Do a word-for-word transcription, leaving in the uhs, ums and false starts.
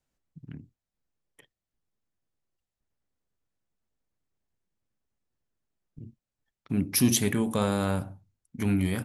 음. 음. 그럼 주 재료가 육류야?